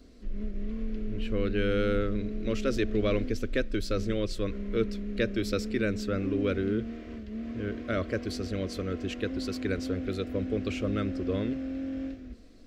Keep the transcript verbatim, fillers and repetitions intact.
Úgyhogy most ezért próbálom ki ezt a kétszáznyolcvanöt kétszázkilencven lóerő, a kétszáznyolcvanöt és kétszázkilencven között van, pontosan nem tudom.